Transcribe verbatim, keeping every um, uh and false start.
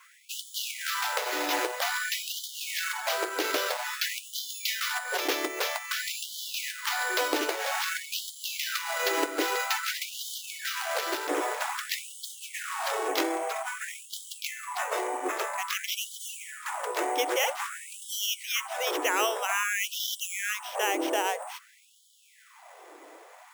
Geht jetzt? Jetzt nicht sauber. Stark, stark.